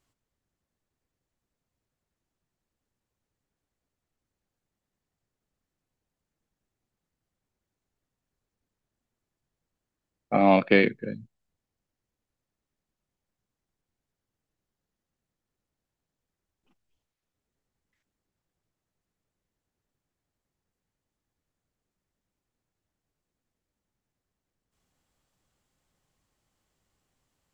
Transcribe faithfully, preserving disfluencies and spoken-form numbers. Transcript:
Ah, ok, ok.